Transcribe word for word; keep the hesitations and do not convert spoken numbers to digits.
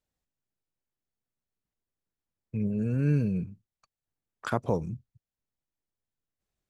อืมครับผม